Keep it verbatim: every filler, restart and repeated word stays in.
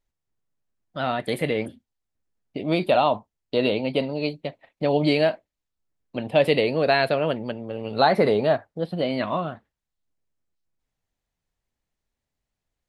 Ờ, chạy xe điện. Chị biết chỗ đó không? Chạy điện ở trên cái nhân công viên á. Mình thuê xe điện của người ta, xong đó mình mình mình, mình lái xe điện á, nó sẽ chạy nhỏ à.